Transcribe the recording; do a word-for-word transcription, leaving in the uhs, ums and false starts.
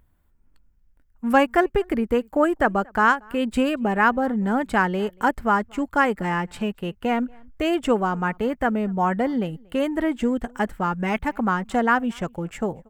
વૈકલ્પિક રીતે, કોઈ તબક્કા કે જે બરાબર ન ચાલે અથવા ચૂકાઈ ગયા છે કે કેમ તે જોવા માટે તમે મૉડલને કેન્દ્ર જૂથ અથવા બેઠકમાં ચલાવી શકો છો.